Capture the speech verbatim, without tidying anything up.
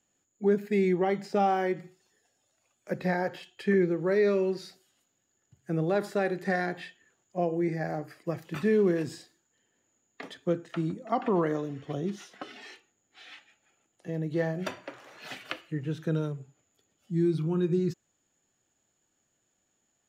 with the right side attached to the rails and the left side attached. All we have left to do is to put the upper rail in place. And again, you're just going to use one of these